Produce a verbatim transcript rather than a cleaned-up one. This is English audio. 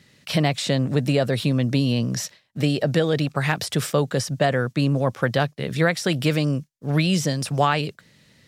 connection with the other human beings, the ability perhaps to focus better, be more productive. You're actually giving reasons why